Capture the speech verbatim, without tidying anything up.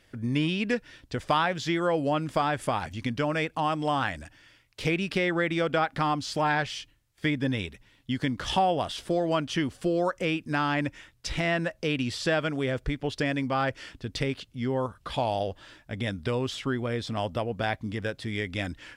need to five zero one five five. You can donate online, k d k radio dot com slash feed the need. You can call us, four one two, four eight nine, one zero eight seven. We have people standing by to take your call. Again, those three ways, and I'll double back and give that to you again.